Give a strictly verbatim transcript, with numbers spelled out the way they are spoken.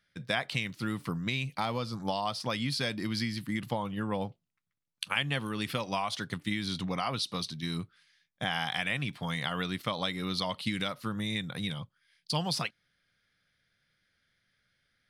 that came through for me. I wasn't lost. Like you said, it was easy for you to fall in your role. I never really felt lost or confused as to what I was supposed to do uh, at any point. I really felt like it was all queued up for me. And, you know, it's almost like